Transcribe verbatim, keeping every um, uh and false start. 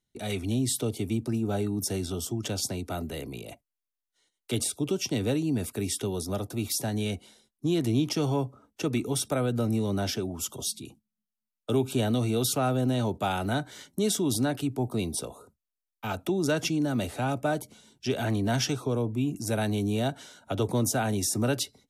aj v neistote vyplývajúcej zo súčasnej pandémie. Keď skutočne veríme v Kristovo zmŕtvychvstanie, niet ničoho, čo by ospravedlnilo naše úzkosti. Ruky a nohy osláveného Pána nesú znaky po klincoch. A tu začíname chápať, že ani naše choroby, zranenia a dokonca ani smrť